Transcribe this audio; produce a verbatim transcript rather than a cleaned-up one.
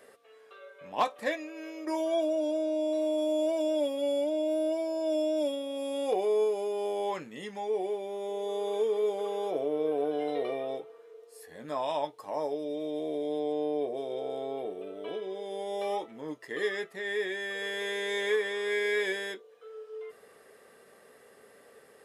마텐로 니모 세나카오 무케테